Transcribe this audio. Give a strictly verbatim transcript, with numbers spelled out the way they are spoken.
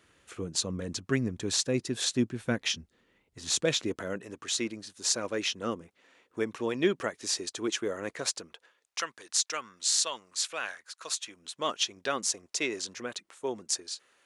influence on men to bring them to a state of stupefaction is especially apparent in the proceedings of the Salvation Army, who employ new practices to which we are unaccustomed. Trumpets, drums, songs, flags, costumes, marching, dancing, tears and dramatic performances.